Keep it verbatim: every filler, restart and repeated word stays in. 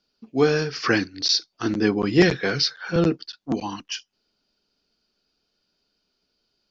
Were friends, and the Boyegas helped watch.